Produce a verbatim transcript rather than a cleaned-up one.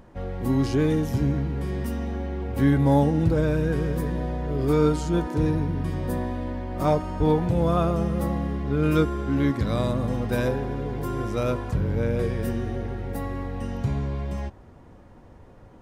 où Jésus du monde est rejeté, a pour moi le plus grand des attraits.